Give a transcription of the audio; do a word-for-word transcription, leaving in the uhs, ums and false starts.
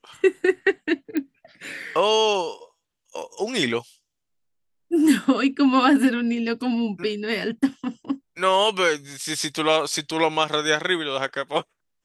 O, o un hilo. No, ¿y cómo va a ser un hilo como un pino de alto? No, pero si, si tú lo, si tú lo amarras de arriba y lo dejas acá abajo.